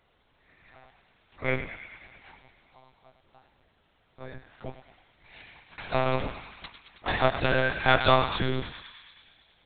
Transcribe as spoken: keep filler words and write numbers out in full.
Um, I have to add on to